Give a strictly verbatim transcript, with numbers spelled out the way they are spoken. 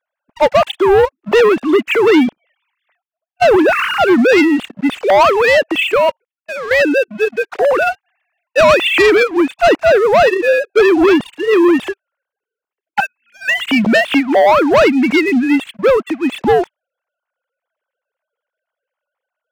Up store, there is literally a lot of rings before I went to the shop and ran the, the, the corner. And I sure it was like I writing it, but it was, it was a messy, messy long writing to get into this relatively small